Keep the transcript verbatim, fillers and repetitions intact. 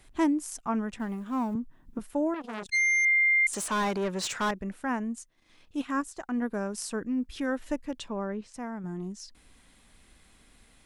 Hence, on returning home, before the society of his tribe and friends, he has to undergo certain purificatory ceremonies.